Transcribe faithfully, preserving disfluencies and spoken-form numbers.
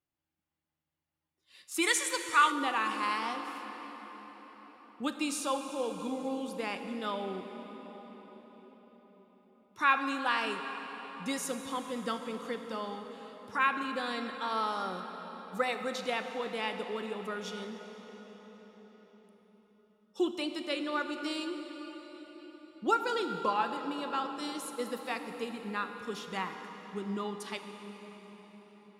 See, this is the problem that I have with these so-called gurus that, you know, probably like did some pump and dump in crypto, probably done uh, read Rich Dad, Poor Dad, the audio version, who think that they know everything. What really bothered me about this is the fact that they did not push back with no type